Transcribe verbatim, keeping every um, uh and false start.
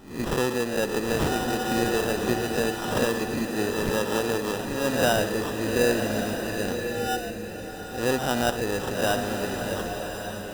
We told them that the message was delivered had been sent and repeated, and that whenever one died, they should be buried in the incident. And every time after this, the died in the